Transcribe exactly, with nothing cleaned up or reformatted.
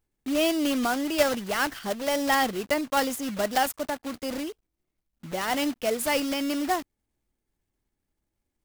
ಏನ್ ನಿಮ್ ಅಂಗ್ಡಿಯವ್ರ್ ಯಾಕ್ ಹಗಲೆಲ್ಲಾ ರಿಟರ್ನ್ ಪಾಲಿಸಿ ಬದ್ಲಾಸ್ಕೊತಾ ಕೂಡ್ತೀರ್ರಿ? ಬ್ಯಾರೇನ್ ಕೆಲ್ಸ ಇಲ್ಲೇನ್ ನಿಮ್ಗ?